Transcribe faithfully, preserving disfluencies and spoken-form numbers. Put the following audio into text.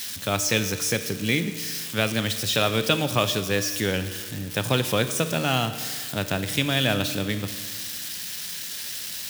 נקרא Sales Accepted Lead, ואז גם יש את השלב היותר מאוחר שזה אס קיו אל. אתה יכול לפרק קצת על, ה, על התהליכים האלה, על השלבים?